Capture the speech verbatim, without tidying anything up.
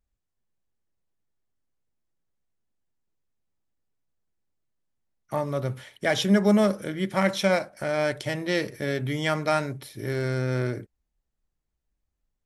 Anladım. Ya şimdi bunu bir parça e, kendi e, dünyamdan